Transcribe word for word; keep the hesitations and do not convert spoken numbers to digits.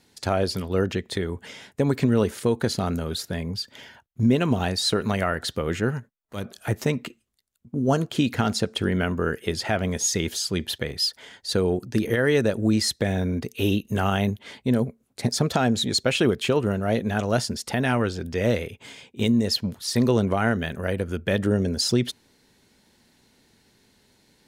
and allergic to, then we can really focus on those things, minimize certainly our exposure. But I think one key concept to remember is having a safe sleep space. So the area that we spend eight, nine, you know, ten, sometimes, especially with children, right, and adolescents, ten hours a day in this single environment, right, of the bedroom and the sleep